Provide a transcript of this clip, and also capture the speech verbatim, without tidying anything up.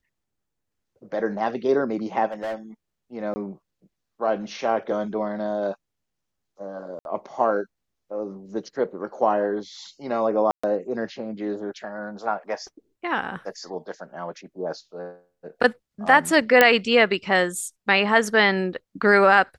a better navigator, maybe having them, you know, riding shotgun during a uh, a part of the trip that requires, you know, like a lot of interchanges or turns. Not, I guess Yeah. that's a little different now with G P S, but But that's um, a good idea because my husband grew up